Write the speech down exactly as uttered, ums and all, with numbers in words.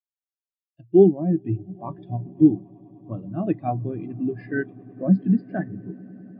A bull rider being bucked off a bull, while another cowboy in a blue shirt tries to distract the bull.